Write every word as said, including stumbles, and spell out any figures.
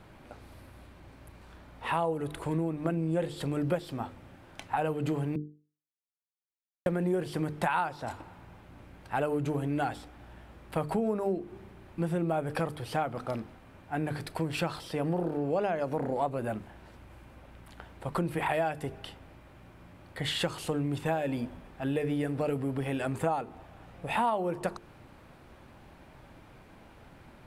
حاولوا تكونون من يرسم البسمة على وجوه الناس، من يرسم التعاسة على وجوه الناس. فكونوا مثل ما ذكرت سابقا أنك تكون شخص يمر ولا يضر أبدا، فكن في حياتك كالشخص المثالي الذي ينضرب به الأمثال، وحاول تق